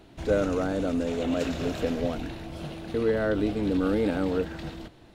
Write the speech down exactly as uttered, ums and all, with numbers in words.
On a ride on the uh, Mighty Bluefin one. Here we are leaving the marina. We're